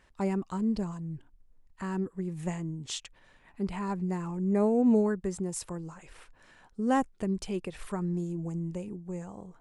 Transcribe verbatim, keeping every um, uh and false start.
I am undone, am revenged, and have now no more business for life. Let them take it from me when they will.